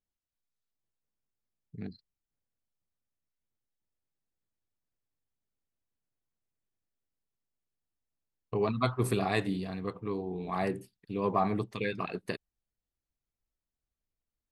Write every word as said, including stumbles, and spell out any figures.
مم. هو انا باكله في العادي، يعني باكله عادي اللي هو بعمله الطريقه